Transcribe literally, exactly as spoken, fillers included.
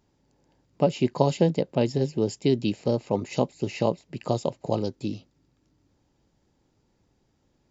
but she cautioned that prices will still differ from shop to shop because of quality